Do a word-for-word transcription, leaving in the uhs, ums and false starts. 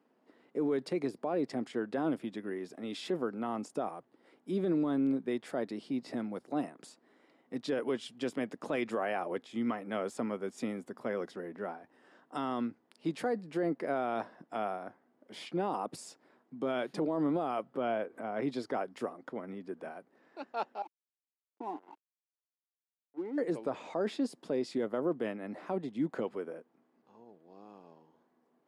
It would take his body temperature down a few degrees, and he shivered nonstop, even when they tried to heat him with lamps, it ju- which just made the clay dry out, which you might notice some of the scenes, the clay looks very dry. Um, he tried to drink uh, uh, schnapps but to warm him up, but uh, he just got drunk when he did that. Where is the harshest place you have ever been, and how did you cope with it? Oh, wow.